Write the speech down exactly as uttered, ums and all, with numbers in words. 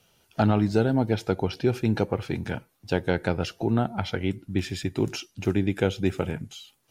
Analitzarem aquesta qüestió finca per finca, ja que cadascuna ha seguit vicissituds jurídiques diferents.